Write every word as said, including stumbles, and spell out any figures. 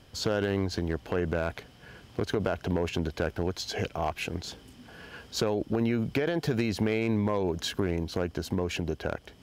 settings and your playback. Let's go back to motion detector. Let's hit options. So when you get into these main mode screens like this motion detect,